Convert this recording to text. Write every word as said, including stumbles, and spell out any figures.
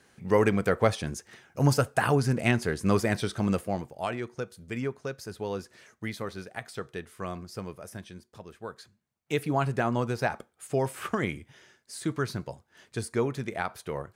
wrote in with their questions. Almost a thousand answers. And those answers come in the form of audio clips, video clips, as well as resources excerpted from some of Ascension's published works. If you want to download this app for free, super simple. Just go to the App Store,